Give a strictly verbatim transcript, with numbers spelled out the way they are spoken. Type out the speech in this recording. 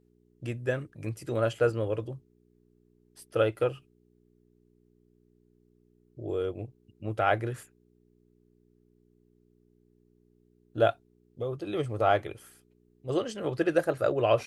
جدا، جنسيته ملهاش لازمة برضه. سترايكر ومتعجرف. لا، بالوتيلي مش متعجرف. ما اظنش ان بالوتيلي دخل في اول عشرة.